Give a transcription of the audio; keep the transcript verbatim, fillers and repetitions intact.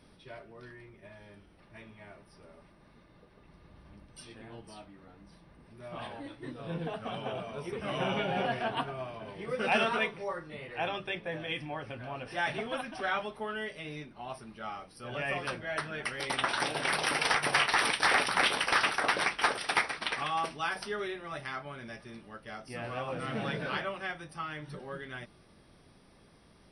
chat wording and hanging out. So making old Bobby runs. No, no, no, no, no, no. You were the travel think, coordinator. I don't think they yes. made more than no. one of them. Yeah, he was a travel coordinator and he did an awesome job. So yeah, let's all did. congratulate Ray. Um, last year we didn't really have one and that didn't work out so yeah, well. And I'm like, I don't have the time to organize.